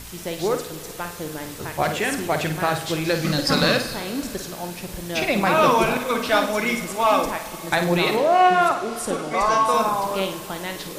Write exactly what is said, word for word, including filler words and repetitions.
wood. Facem, facem tascurile, bineînțeles. Cine-i mai plăcut? Ai murit?